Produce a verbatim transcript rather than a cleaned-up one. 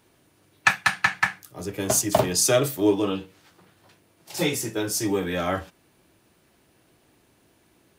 As you can see it for yourself, we're going to taste it and see where we are.